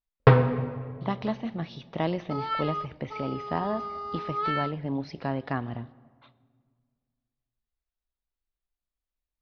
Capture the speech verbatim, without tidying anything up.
Da clases magistrales en escuelas especializadas y festivales de música de cámara.